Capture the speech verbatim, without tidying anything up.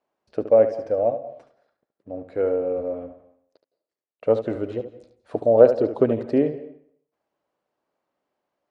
n'existe pas, et cetera. Donc, euh, tu vois ce que je veux dire? Il faut qu'on reste connecté